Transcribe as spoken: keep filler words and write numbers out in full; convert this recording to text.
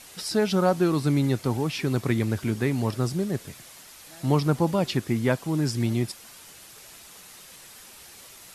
Все ж радує розуміння того, що неприємних людей можна змінити. Можна побачити, як вони змінюють